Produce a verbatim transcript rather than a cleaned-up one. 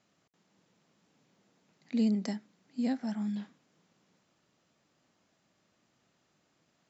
линда я ворона